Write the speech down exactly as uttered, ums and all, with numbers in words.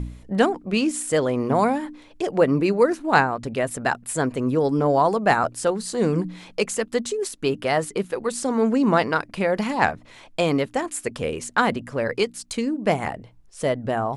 Don't be silly, Nora. It wouldn't be worthwhile to guess about something you'll know all about so soon, except that you speak as if it were someone we might not care to have. And if that's the case, I declare it's too bad," said Belle.